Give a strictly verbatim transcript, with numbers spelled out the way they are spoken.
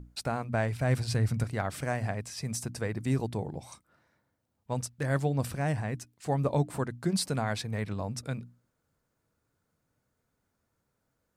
staan bij vijfenzeventig jaar vrijheid sinds de Tweede Wereldoorlog. Want de herwonnen vrijheid vormde ook voor de kunstenaars in Nederland een